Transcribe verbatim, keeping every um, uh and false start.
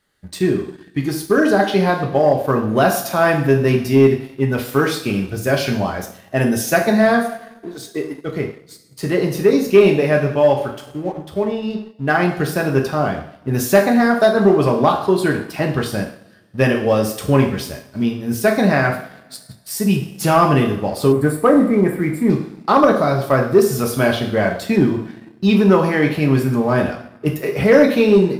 Two, because Spurs actually had the ball for less time than they did in the first game, possession-wise. And in the second half, it, okay, today in today's game, they had the ball for twenty-nine percent of the time. In the second half, that number was a lot closer to ten percent than it was twenty percent. I mean, in the second half, City dominated the ball. So despite it being a three two, I'm going to classify this as a smash and grab too, even though Harry Kane was in the lineup. It, it, Harry Kane